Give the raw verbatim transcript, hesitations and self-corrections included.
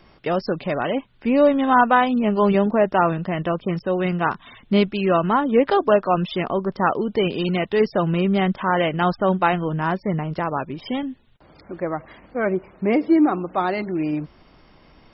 ပြောဆိုခဲ့ပါတယ်။ ဗွီအိုအေ မြန်မာပိုင်းရန်ကုန်ရုံးခွဲတာဝန်ခံဒေါ်ခင်စိုးဝင်းကနေပြည်တော်မှာရွေးကောက်ပွဲကော်မရှင်ဥက္ကဋ္ဌဦးတင်အေးနဲ့တွေ့ဆုံမေးမြန်းထားတဲ့နောက်ဆုံးပိုင်းကိုနားဆင်နိုင်ကြပါပြီရှင်။ ဟုတ်ကဲ့ပါအဲ့တော့ဒီမဲစာရင်းမှာမပါတဲ့လူတွေ